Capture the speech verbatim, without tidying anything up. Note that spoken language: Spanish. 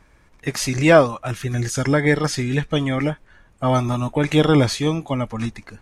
Exiliado al finalizar la Guerra Civil Española, abandonó cualquier relación con la política.